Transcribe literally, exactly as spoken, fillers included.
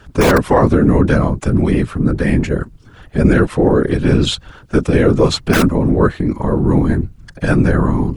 They are farther, no doubt, than we from the danger, and therefore it is that they are thus bent on working our ruin and their own.